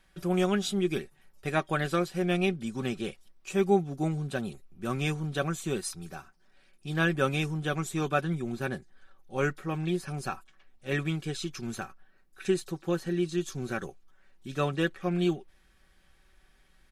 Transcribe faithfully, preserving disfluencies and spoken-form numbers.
대통령은 십육 일 백악관에서 세 명의 미군에게 최고 무공훈장인 명예훈장을 수여했습니다. 이날 명예훈장을 수여받은 용사는 얼 플럼리 상사, 엘윈 캐시 중사, 크리스토퍼 셀리즈 중사로 이 가운데 플럼리